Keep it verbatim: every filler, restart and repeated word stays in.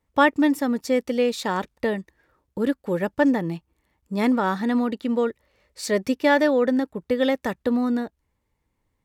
Apartment സമുച്ചയത്തിലെ sharp turn ഒരു കുഴപ്പം തന്നെ; ഞാൻ വാഹനമോടിക്കുമ്പോൾ ശ്രദ്ധിക്കാതെ ഓടുന്ന കുട്ടികളെ തട്ടുമോന്ന്.